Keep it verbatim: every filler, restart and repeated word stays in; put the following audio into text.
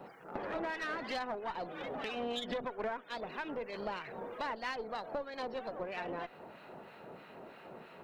Sunana Hajiya Hauwa Abu. Kin jefa ƙuri'a? Alhamdulillah ba layi ba komai na jefa ƙuri'a na.